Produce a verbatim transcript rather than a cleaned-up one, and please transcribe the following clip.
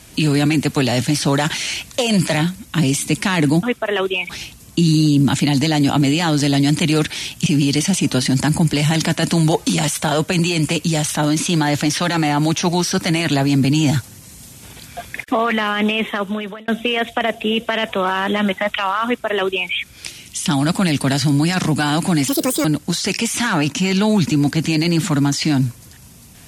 y obviamente pues la defensora entra a este cargo. Hoy para la audiencia. Y a final del año, a mediados del año anterior, y vivir esa situación tan compleja del Catatumbo, y ha estado pendiente y ha estado encima. Defensora, me da mucho gusto tenerla, bienvenida. Hola Vanessa, muy buenos días para ti, para toda la mesa de trabajo y para la audiencia. Está uno con el corazón muy arrugado con esta situación. ¿Usted qué sabe? ¿Qué es lo último que tienen información?